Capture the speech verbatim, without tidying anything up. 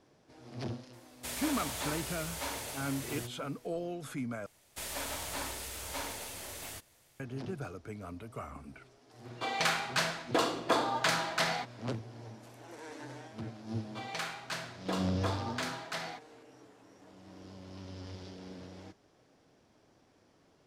Two months later, and it's an all-female developing underground.